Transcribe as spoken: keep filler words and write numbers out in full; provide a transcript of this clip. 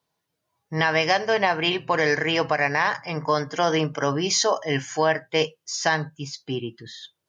Navegando en abril por el río Paraná, encontró de improviso el fuerte Sancti Spíritus.